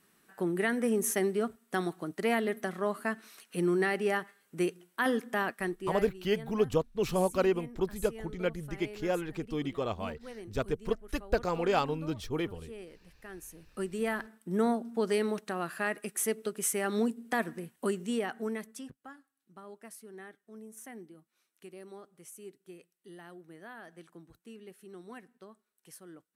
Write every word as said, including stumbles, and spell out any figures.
con grandes incendios. Estamos con tres alertas rojas en un área de alta cantidad. আমাদের কেকগুলো যত্ন সহকারে এবং প্রতিটা খুঁটিনাটির দিকে খেয়াল রেখে তৈরি করা হয় যাতে প্রত্যেকটা কামড়ে আনন্দ ঝরে পড়ে। Hoy día no podemos trabajar excepto que sea muy tarde. Hoy día una chispa va a ocasionar un incendio. Queremos decir que la humedad del combustible fino muerto, que son los